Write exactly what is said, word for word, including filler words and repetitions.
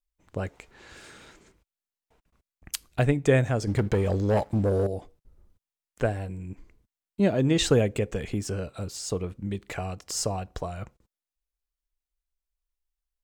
Like, I think Danhausen could be a lot more than, you know, initially I get that he's a, a sort of mid-card side player.